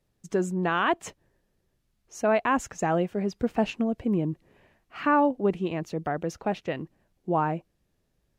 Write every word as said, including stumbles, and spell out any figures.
does not. So I ask Sally for his professional opinion. How would he answer Barbara's question? Why?